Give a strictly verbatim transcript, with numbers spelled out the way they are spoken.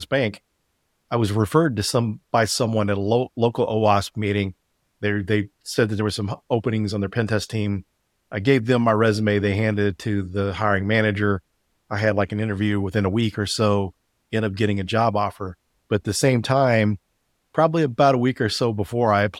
bank, I was referred to some by someone at a lo- local OWASP meeting. They they said that there were some openings on their pen test team. I gave them my resume. They handed it to the hiring manager. I had like an interview within a week or so, ended up getting a job offer. But at the same time, probably about a week or so before I